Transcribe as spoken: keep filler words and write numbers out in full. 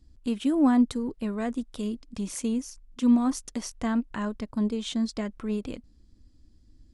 If you want to eradicate disease, you must stamp out the conditions that breed it.